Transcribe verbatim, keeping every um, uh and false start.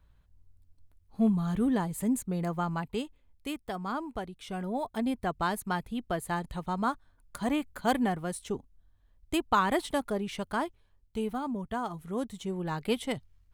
હું મારું લાયસન્સ મેળવવા માટે તે તમામ પરીક્ષણો અને તપાસમાંથી પસાર થવામાં ખરેખર નર્વસ છું. તે પાર જ ન કરી શકાય તેવા મોટા અવરોધ જેવું લાગે છે.